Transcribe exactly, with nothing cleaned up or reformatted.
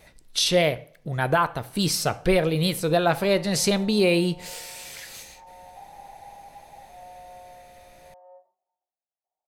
C'è una data fissa per l'inizio della free agency N B A?